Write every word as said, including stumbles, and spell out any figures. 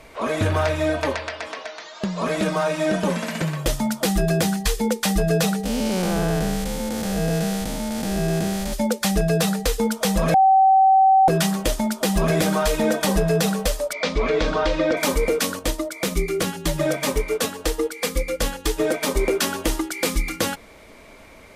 Oye Mayipo, oye Mayipo. Oye Mayipo, oye Mayipo.